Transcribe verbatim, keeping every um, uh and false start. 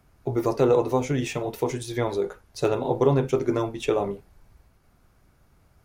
"Obywatele odważyli się utworzyć związek, celem obrony przed gnębicielami."